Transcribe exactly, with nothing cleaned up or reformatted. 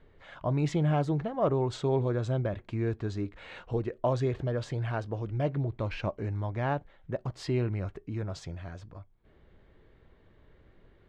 A mi színházunk nem arról szól, hogy az ember kiöltözik, hogy azért megy a színházba, hogy megmutassa önmagát, de a cél miatt jön a színházba.